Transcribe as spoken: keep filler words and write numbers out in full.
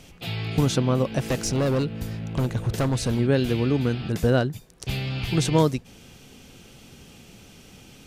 uno llamado F X Level, con el que ajustamos el nivel de volumen del pedal, uno llamado